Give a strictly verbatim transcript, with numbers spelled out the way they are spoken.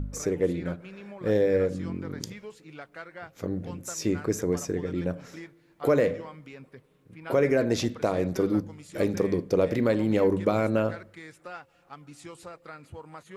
essere carina. Ehm, fammi- sì, questa può essere carina. Qual è, quale grande città ha introdu- ha introdotto la prima linea urbana